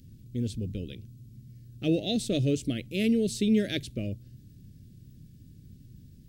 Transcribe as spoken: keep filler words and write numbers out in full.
Municipal Building. I will also host my annual Senior Expo